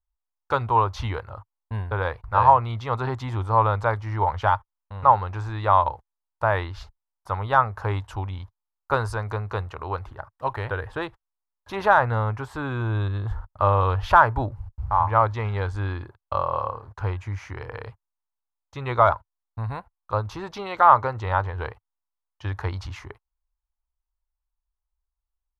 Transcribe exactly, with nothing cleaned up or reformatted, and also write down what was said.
更多的气源了，嗯，对不对？然后你已经有这些基础之后呢，再继续往下，嗯、那我们就是要在怎么样可以处理更深跟更久的问题啊 ？OK， 对不对？所以接下来呢，就是呃下一步比较建议的是呃可以去学进阶高氧，嗯哼，呃其实进阶高氧跟减压潜水就是可以一起学。